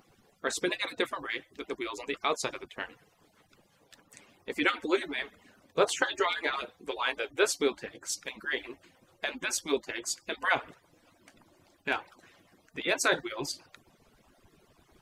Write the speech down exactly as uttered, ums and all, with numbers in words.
are spinning at a different rate than the wheels on the outside of the turn. If you don't believe me, let's try drawing out the line that this wheel takes in green and this wheel takes in brown. Now, the inside wheels